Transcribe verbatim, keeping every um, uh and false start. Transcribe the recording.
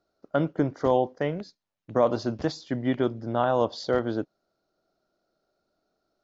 uncontrolled things brought us a distributed denial of service